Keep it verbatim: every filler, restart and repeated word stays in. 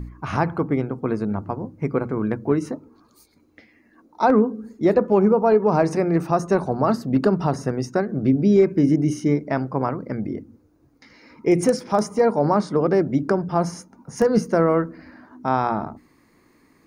hard copy কিন্তু কলেজত নাপাব সেই কথাটো উল্লেখ কৰিছে আৰু ইয়াতে পঢ়িব পাৰিব higher secondary first year commerce BCom first semester BBA PGDCA MCom আৰু MBA HS first year commerce লগতে বিকম ফাৰ্ষ্ট সেমিষ্টাৰৰ